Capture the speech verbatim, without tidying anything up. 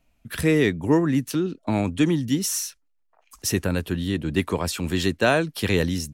Créé Grow Little en deux mille dix, c'est un atelier de décoration végétale qui réalise